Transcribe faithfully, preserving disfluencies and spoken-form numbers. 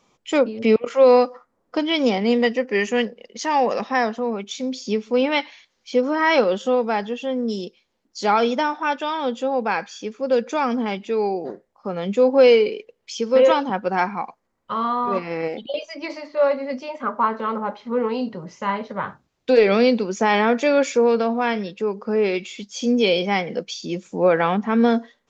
就比如说根据年龄吧，就比如说像我的话，有时候我会清皮肤，因为皮肤它有的时候吧，就是你只要一旦化妆了之后吧，皮肤的状态就可能就会皮肤的状态不太好。哦，你对的意思就是说，就是经常化妆的话，皮肤容易堵塞是吧？对，容易堵塞。然后这个时候的话，你就可以去清洁一下你的皮肤，然后他们